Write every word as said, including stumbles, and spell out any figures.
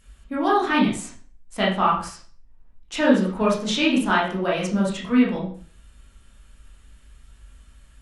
Your Royal Highness, said Fawkes, chose of course the shady side of the way as most agreeable.